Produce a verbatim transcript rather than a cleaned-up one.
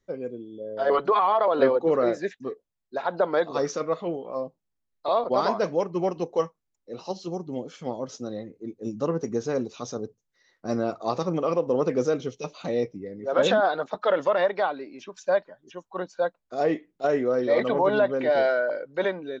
غير هيودوه اعاره ولا يودوه في اي الكوره. زفت لحد اما يكبر. هيسرحوه اه. اه وعندك طبعا. برضو برضو الكرة، الحظ برضو ما وقفش مع ارسنال، يعني ال- ال- ضربة الجزاء اللي اتحسبت، انا اعتقد من اغرب ضربات الجزاء اللي شفتها في حياتي، يعني يا فاهم. باشا انا مفكر الفار هيرجع ل- يشوف ساكا، يشوف كرة ساكا. اي ايوه ايوه انا لقيته برضو بيقول في لك بالي كده. آه، بيلين